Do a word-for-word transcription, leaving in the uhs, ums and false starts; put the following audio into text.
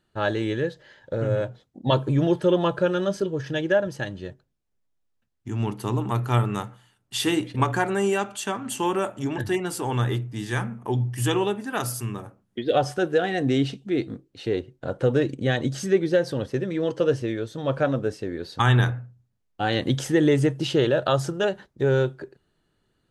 hale gelir. Hı hı. Ee, mak- yumurtalı makarna nasıl? Hoşuna gider mi sence? Yumurtalı makarna. Şey, Şimdi makarnayı yapacağım. Sonra yumurtayı nasıl ona ekleyeceğim? O güzel olabilir aslında. güzel- aslında de, aynen değişik bir şey. Ha, tadı yani ikisi de güzel sonuçta değil mi? Yumurta da seviyorsun, makarna da seviyorsun. Aynen. Aynen ikisi de lezzetli şeyler. Aslında